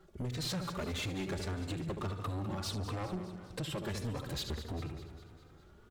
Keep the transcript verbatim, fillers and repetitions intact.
مےٚ چھِ سخ پریشٲنی گژھان ییٚلہِ بہٕ کانٛہہ کٲم آسہٕ مۄکلاوٕنۍ تہٕ سۄ گژھِ نہٕ وقتس پٮ۪ٹھ پوٗرٕ